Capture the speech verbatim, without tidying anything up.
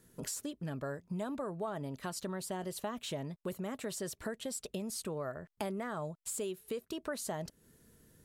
Sleep Number, number one in customer satisfaction with mattresses purchased in-store. And now, save fifty percent